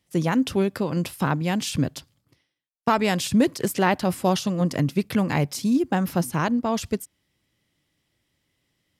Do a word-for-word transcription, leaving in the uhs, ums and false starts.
Jan Tulke und Fabian Schmidt. Fabian Schmidt ist Leiter Forschung und Entwicklung I T beim Fassadenbau.